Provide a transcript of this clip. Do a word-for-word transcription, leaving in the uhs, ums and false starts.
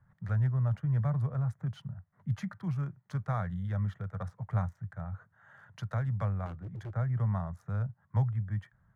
dla niego naczynie bardzo elastyczne. I ci, którzy czytali, ja myślę teraz o klasykach, czytali ballady i czytali romanse, mogli być